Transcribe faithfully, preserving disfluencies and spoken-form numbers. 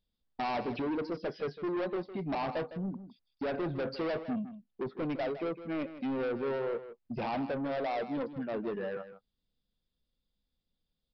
हाँ, तो जो भी बच्चा सक्सेसफुल हुआ तो उसकी माँ का खून या तो उस बच्चे का खून उसको निकाल के उसमें जो ध्यान करने वाला आदमी है उसमें डाल दिया जाएगा।